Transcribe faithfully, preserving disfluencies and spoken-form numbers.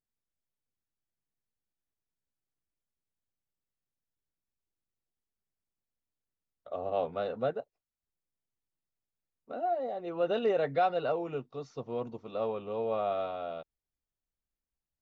اه، ما ما ده ما يعني ما ده اللي يرجعنا الاول القصه في برضه في الاول اللي هو